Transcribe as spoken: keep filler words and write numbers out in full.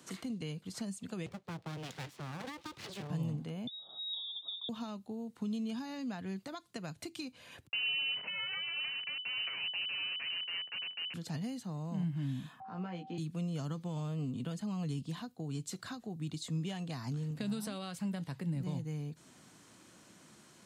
텐데 그렇지 않습니까? 외국법원에 가서 봤는데 하고 본인이 할 말을 따박따박 특히 잘해서 음흠. 아마 이게 이분이 여러 번 이런 상황을 얘기하고 예측하고 미리 준비한 게 아닌가. 변호사와 상담 다 끝내고. 네네.